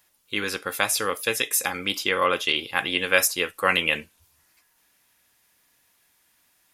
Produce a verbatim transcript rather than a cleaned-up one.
He was a professor of physics and meteorology at the University of Groningen.